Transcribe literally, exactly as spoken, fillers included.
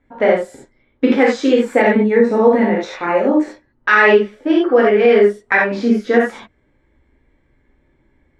this because she is seven years old and a child. I think what it is, I mean, she's just